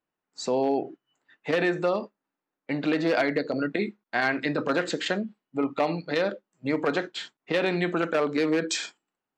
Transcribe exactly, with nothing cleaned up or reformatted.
So here is the IntelliJ IDEA community, and in the project section will come here new project. Here in new project I'll give it